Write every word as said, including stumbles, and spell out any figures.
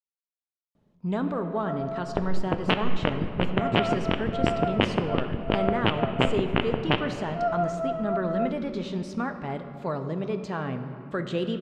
Number one in customer satisfaction with mattresses purchased in-store. And now, save fifty percent on the Sleep Number limited edition smart bed for a limited time. For J D